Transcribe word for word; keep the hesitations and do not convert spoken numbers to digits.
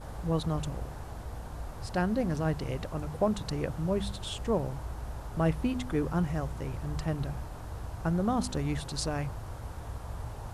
was not all. Standing as I did on a quantity of moist straw, my feet grew unhealthy and tender, and the master used to say,